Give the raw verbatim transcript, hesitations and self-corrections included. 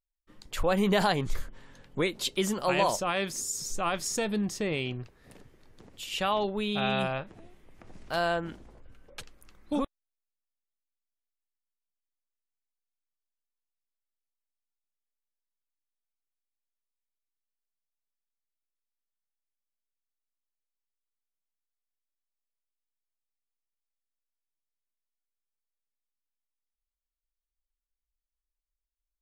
twenty-nine, which isn't a I lot. Have, I have, I have seventeen. Shall we? Uh, um.